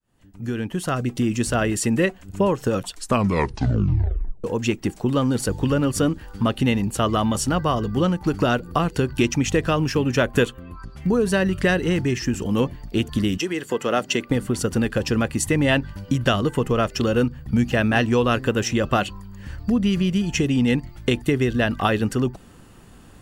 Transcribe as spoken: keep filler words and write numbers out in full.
Görüntü sabitleyici sayesinde four thirds standart objektif kullanılırsa kullanılsın, makinenin sallanmasına bağlı bulanıklıklar artık geçmişte kalmış olacaktır. Bu özellikler E beş yüz onu etkileyici bir fotoğraf çekme fırsatını kaçırmak istemeyen iddialı fotoğrafçıların mükemmel yol arkadaşı yapar. Bu D V D içeriğinin ekte verilen ayrıntılı